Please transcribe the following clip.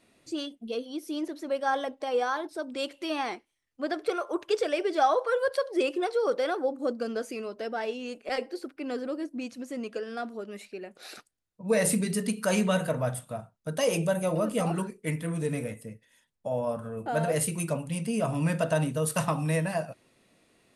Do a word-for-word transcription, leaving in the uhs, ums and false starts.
सी यही सीन सबसे बेकार लगता है यार, सब देखते हैं। मतलब चलो उठ के चले भी जाओ, पर वो सब देखना जो होता है ना, वो बहुत गंदा सीन होता है भाई। एक तो सबकी नजरों के बीच में से निकलना बहुत मुश्किल है। वो ऐसी बेइज्जती कई बार करवा चुका। पता है एक बार क्या हुआ कि हम बताओ। लोग इंटरव्यू देने गए थे, और मतलब हाँ। ऐसी कोई कंपनी थी, हमें पता नहीं था उसका। हमने ना